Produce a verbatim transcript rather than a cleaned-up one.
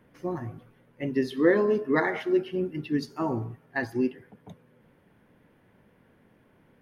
declined, and Disraeli gradually came into his own as leader.